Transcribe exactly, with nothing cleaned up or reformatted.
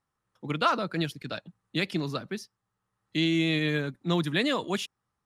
Он говорит, да, да, конечно, кидай. Я кинул запись. И, на удивление, очень